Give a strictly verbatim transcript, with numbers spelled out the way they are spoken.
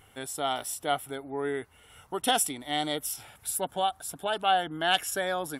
This uh, stuff that we're we're testing, and it's supplied by Max Sales.